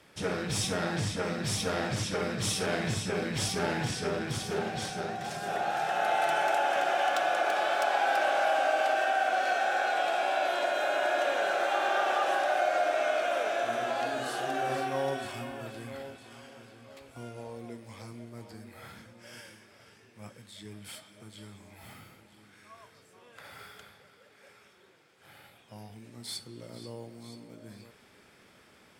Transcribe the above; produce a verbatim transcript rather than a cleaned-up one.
اللهم صل على محمد